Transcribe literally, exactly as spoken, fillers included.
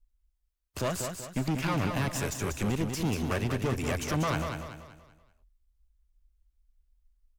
Plus, you can count on access to a committed team ready to go the extra mile.